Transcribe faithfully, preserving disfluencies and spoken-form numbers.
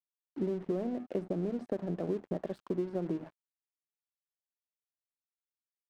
L'influent és de mil setanta-vuit metres cúbics al dia.